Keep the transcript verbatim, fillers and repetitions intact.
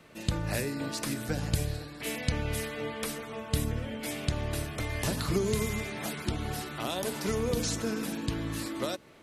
Hij is niet weg. Ik gloei aan het troosten.